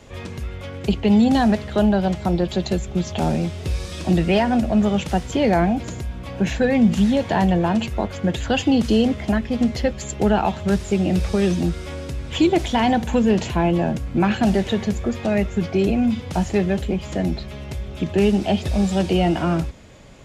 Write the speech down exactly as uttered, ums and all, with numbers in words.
Ich bin Nina, Mitgründerin von Digital School Story. Und während unseres Spaziergangs befüllen wir deine Lunchbox mit frischen Ideen, knackigen Tipps oder auch würzigen Impulsen. Viele kleine Puzzleteile machen Digital School Story zu dem, was wir wirklich sind. Die bilden echt unsere D N A.